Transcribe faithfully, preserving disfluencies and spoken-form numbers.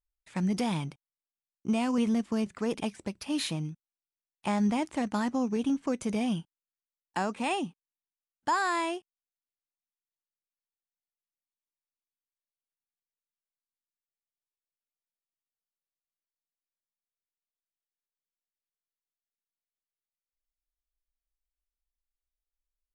from the dead. Now we live with great expectation. And that's our Bible reading for today. Okay. Bye!